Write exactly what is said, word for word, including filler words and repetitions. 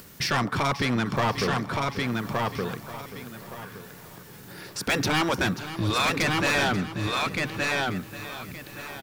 Sure I'm copying them properly. Sure I'm copying them properly. Spend time with them. Look at them. Look at them.